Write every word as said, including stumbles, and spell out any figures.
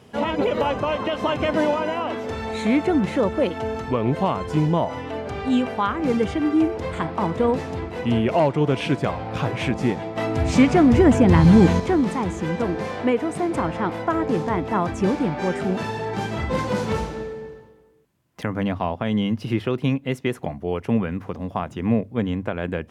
时政社会，文化经贸，以华人的声音谈澳洲，以澳洲的视角看世界。时政热线栏目正在行动，每周三早上八点半到九点播出。听众朋友您好，欢迎您继续收听 S B S 广播中文普通话节目为您带来的